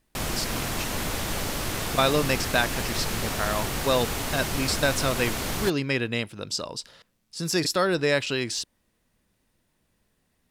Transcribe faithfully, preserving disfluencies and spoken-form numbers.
Philo makes backcountry skiing apparel. Well, at least that's how they really made a name for themselves. Since they started, they actually